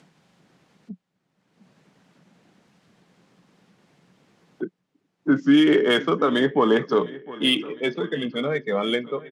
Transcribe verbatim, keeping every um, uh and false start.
Sí, eso también es molesto. Y eso que mencionas de que van lento,